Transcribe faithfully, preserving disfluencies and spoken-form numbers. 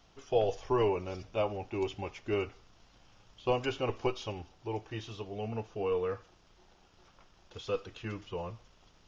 fall through, and then that won't do us much good. So I'm just going to put some little pieces of aluminum foil there to set the cubes on.